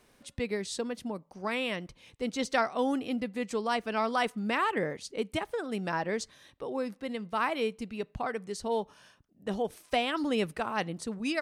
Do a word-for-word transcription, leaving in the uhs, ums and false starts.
much bigger, so much more grand than just our own individual life. And our life matters. It definitely matters. But we've been invited to be a part of this whole, the whole family of God. And so we are